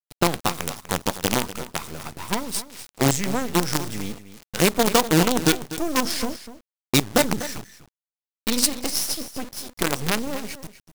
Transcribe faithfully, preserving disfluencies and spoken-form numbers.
tant par leur comportement que par leur apparence, aux humains d'aujourd'hui, répondant au nom de Polochon et Baluchon. Ils étaient si petits que leur manège